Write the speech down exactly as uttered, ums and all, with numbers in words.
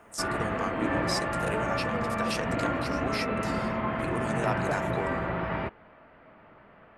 بس كده هم عاملينه بس انت تقريبا عشان ما تفتحش قد كده ما تشوفوش. بيقولوا هنلعب جدعان كورة.